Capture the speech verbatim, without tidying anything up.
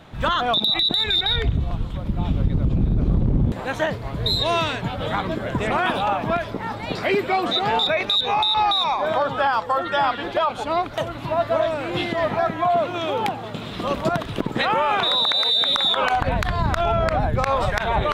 John, keep running, man. That's it. One. There you go, son. Play the ball. First down, first down. Be careful, son. One. Two. Go.